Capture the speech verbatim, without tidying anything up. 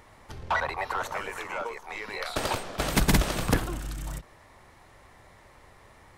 Perímetro establecido a diez mil pies.